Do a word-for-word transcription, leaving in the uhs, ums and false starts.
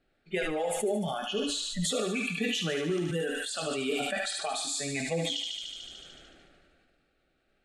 together all four modules and sort of recapitulate a little bit of some of the effects processing and voltage